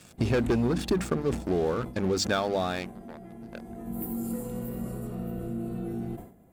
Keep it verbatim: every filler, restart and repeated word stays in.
He had been lifted from the floor and was now lying